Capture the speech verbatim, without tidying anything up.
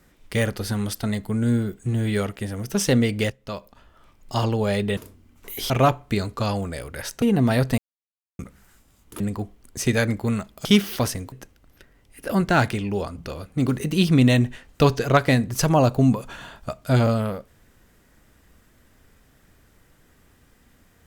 kertoi semmoista niin kuin New, New Yorkin semmoista semigetto-alueiden rappion kauneudesta. Siinä mä jotenkin niin kuin, sitä niin kuin hiffasin, että on tääkin luontoa. Niin kuin, että ihminen tot, rakent, samalla kun öö,